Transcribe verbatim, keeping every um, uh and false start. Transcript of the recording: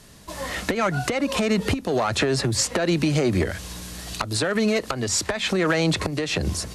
They are dedicated people watchers who study behavior, observing it under specially arranged conditions.